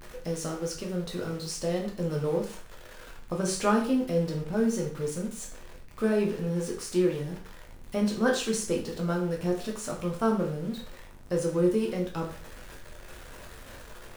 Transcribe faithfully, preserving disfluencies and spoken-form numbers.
as I was given to understand in the north, of a striking and imposing presence, grave in his exterior, and much respected among the Catholics of Northumberland as a worthy and up